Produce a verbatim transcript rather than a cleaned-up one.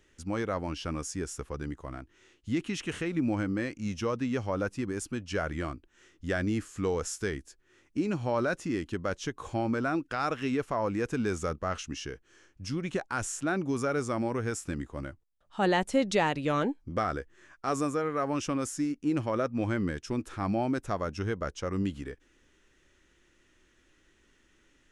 مای روانشناسی استفاده میکنن. یکیش که خیلی مهمه ایجاد یه حالتی به اسم جریان، یعنی فلو استیت. این حالتیه که بچه کاملا غرق یه فعالیت لذت بخش میشه، جوری که اصلاً گذر زمان رو حس نمیکنه. حالت جریان؟ بله. از نظر روانشناسی این حالت مهمه چون تمام توجه بچه رو میگیره.